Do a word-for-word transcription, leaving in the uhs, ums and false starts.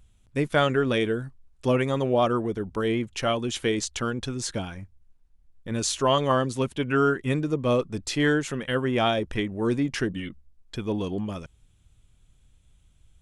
They found her later, floating on the water with her brave, childish face turned to the sky. And as strong arms lifted her into the boat, the tears from every eye paid worthy tribute to the little mother.